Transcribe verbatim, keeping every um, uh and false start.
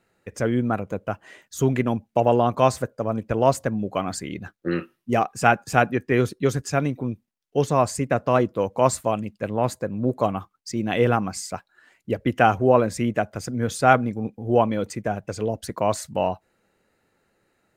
että sä ymmärrät, että sunkin on tavallaan kasvettava niiden lasten mukana siinä. Mm. Ja sä, sä, jos, jos et sä niin kuin osaa sitä taitoa kasvaa niiden lasten mukana siinä elämässä ja pitää huolen siitä, että sä, myös sä niin kuin huomioit sitä, että se lapsi kasvaa